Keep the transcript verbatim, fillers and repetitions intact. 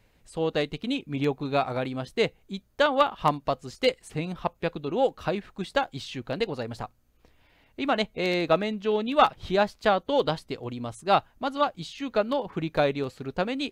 相対的に魅力が上がりまして、一旦は反発してせんはっぴゃくドルを回復したいっしゅうかんでございました。今ね、えー、画面上には冷やしチャートを出しておりますが、まずはいっしゅうかんの振り返りをするために